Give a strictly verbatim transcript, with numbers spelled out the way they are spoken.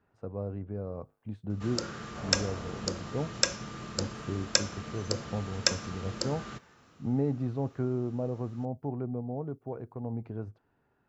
ça va arriver à plus de deux milliards d'habitants. Donc c'est quelque chose à prendre en considération. Mais disons que malheureusement, pour le moment, le poids économique reste